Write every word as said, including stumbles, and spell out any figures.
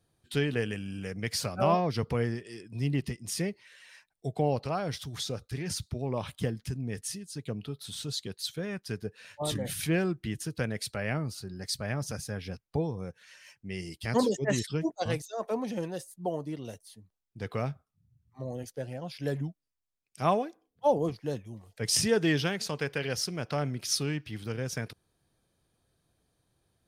le, le, le mix sonore, je n'ai pas ni les techniciens. Au contraire, je trouve ça triste pour leur qualité de métier. Tu sais, comme toi, tu sais ce que tu fais, tu, tu, ouais, tu mais... le files, puis tu as une expérience. L'expérience, ça ne s'achète pas. Mais quand non, tu fais des trucs... Fou, par hein? exemple, moi, j'ai un assez bon deal là-dessus. De quoi? Mon expérience, je la loue. Ah oui? Ah oh, oui, je la loue. Moi. Fait que s'il y a des gens qui sont intéressés, mettons, à mixer, puis ils voudraient s'introduire,